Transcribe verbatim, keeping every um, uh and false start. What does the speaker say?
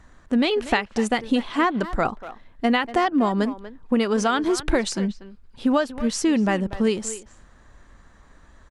The main fact is that he had the pearl, and at that moment, when it was on his person, he was pursued by the police.